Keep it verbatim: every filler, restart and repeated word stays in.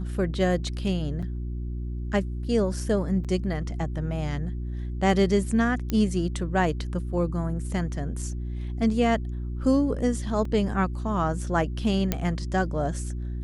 for Judge Kane. I feel so indignant at the man that it is not easy to write the foregoing sentence, and yet who is helping our cause like Kane and Douglas